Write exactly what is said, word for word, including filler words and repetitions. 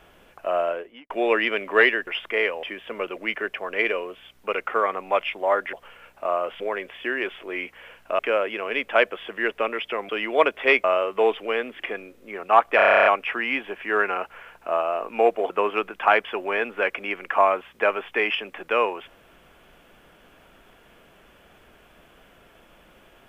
uh, equal or even greater scale to some of the weaker tornadoes, but occur on a much larger uh, warning seriously. Uh, you know, any type of severe thunderstorm. So you want to take uh, those winds can, you know, knock down trees if you're in a uh, mobile. Those are the types of winds that can even cause devastation to those.